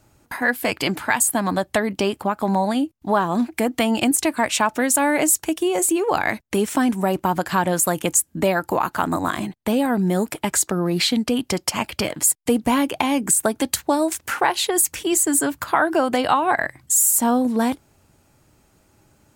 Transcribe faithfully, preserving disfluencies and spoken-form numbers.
Perfect impress them on the third date guacamole? Well, good thing Instacart shoppers are as picky as you are. They find ripe avocados like it's their guac on the line. They are milk expiration date detectives. They bag eggs like the twelve precious pieces of cargo they are. So let